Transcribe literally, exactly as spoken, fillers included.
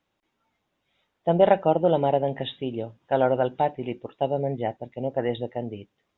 També recordo la mare d'en Castillo, que a l'hora del pati li portava menjar perquè no quedés decandit.